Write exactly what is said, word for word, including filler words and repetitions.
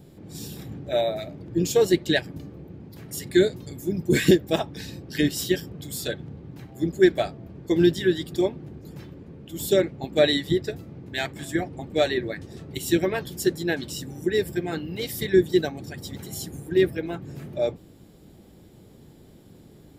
Euh, une chose est claire, c'est que vous ne pouvez pas réussir tout seul. Vous ne pouvez pas. Comme le dit le dicton, tout seul on peut aller vite, mais à plusieurs on peut aller loin. Et c'est vraiment toute cette dynamique. Si vous voulez vraiment un effet levier dans votre activité, si vous voulez vraiment euh,